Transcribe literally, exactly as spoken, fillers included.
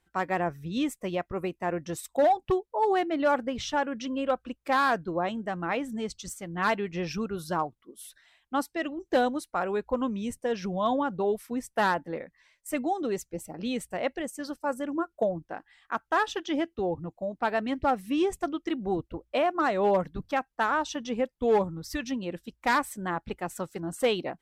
Pagar à vista e aproveitar o desconto ou é melhor deixar o dinheiro aplicado, ainda mais neste cenário de juros altos? Nós perguntamos para o economista João Adolfo Stadler. Segundo o especialista, é preciso fazer uma conta. A taxa de retorno com o pagamento à vista do tributo é maior do que a taxa de retorno se o dinheiro ficasse na aplicação financeira?